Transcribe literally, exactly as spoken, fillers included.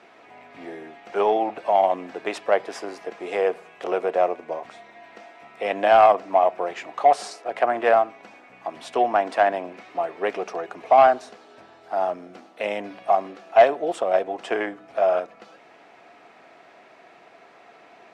You build on the best practices that we have delivered out of the box. And now my operational costs are coming down. I'm still maintaining my regulatory compliance, um, and I'm also able to uh,